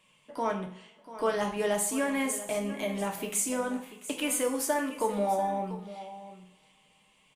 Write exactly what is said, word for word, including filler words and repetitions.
con, con las violaciones en, en la ficción es que se usan como